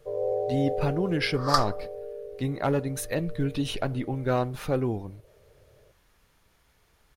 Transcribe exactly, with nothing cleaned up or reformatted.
Die Pannonische Mark ging allerdings endgültig an die Ungarn verloren.